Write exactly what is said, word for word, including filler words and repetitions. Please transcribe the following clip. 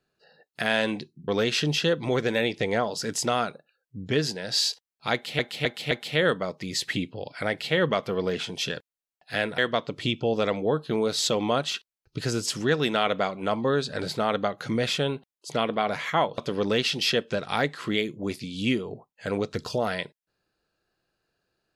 and relationship more than anything else. It's not business. I care, care, care, care about these people, and I care about the relationship, and I care about the people that I'm working with so much, because it's really not about numbers, and it's not about commission. It's not about a house. It's about the relationship that I create with you and with the client.